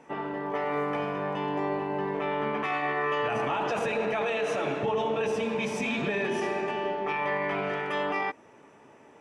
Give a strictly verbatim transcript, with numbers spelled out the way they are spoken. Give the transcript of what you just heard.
Las marchas se encabezan por hombres invisibles.